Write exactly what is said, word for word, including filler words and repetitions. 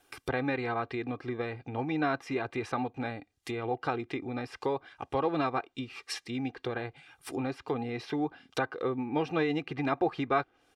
premeriava tie jednotlivé nominácie a tie samotné tie lokality UNESCO a porovnáva ich s tými, ktoré v UNESCO nie sú, tak možno je niekedy na pochybách.